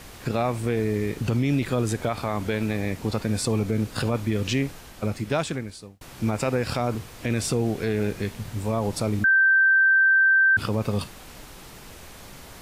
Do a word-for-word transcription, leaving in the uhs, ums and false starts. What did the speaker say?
קרב דמים נקרא לזה ככה בין קבוצת אן אס או לבין חברת בי אר ג'י על עתידה של אן אס או. מהצד האחד אן אס או כבר רוצה למנוע חברת